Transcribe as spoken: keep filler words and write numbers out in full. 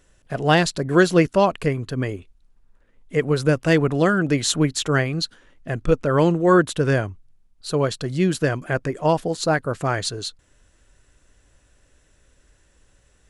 At last a grisly thought came to me. It was that they would learn these sweet strains and put their own words to them, so as to use them at the awful sacrifices.